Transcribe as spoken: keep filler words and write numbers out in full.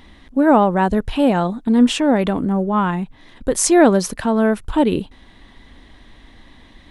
We're all rather pale, and I'm sure I don't know why, but Cyril is the color of putty.